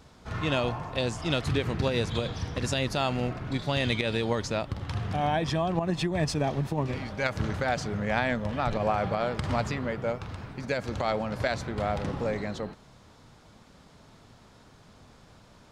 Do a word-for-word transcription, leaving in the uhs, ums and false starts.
you know, as, you know, two different players, but at the same time, when we playing together, it works out. All right, John, why don't you answer that one for me? He's definitely faster than me. I ain't, I'm not going to lie about it. It's my teammate, though. He's definitely probably one of the fastest people I've ever played against.